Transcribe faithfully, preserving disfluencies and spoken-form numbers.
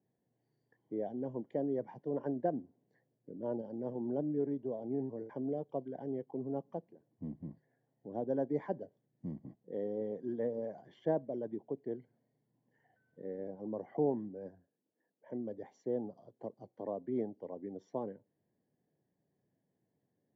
هي أنهم كانوا يبحثون عن دم، بمعنى أنهم لم يريدوا أن ينهوا الحملة قبل أن يكون هناك قتلى، وهذا الذي حدث. الشاب الذي قتل المرحوم محمد حسين الطرابين طرابين الصانع،